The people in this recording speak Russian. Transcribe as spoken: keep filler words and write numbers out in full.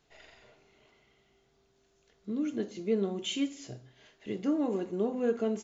нужно тебе научиться придумывать новые концепции.